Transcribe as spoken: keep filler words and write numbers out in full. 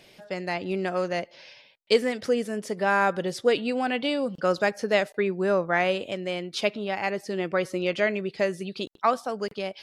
and that you know that isn't pleasing to God, but it's what you want to do. It goes back to that free will, right? And then checking your attitude, embracing your journey, because you can also look at